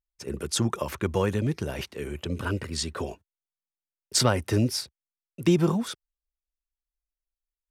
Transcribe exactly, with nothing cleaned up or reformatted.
in Bezug auf Gebäude mit leicht erhöhtem Brandrisiko. Zweitens die Berufs